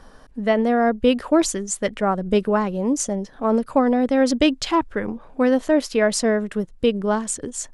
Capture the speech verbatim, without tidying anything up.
Then there are big horses that draw the big wagons, and on the corner there is a big tap room where the thirsty are served with big glasses.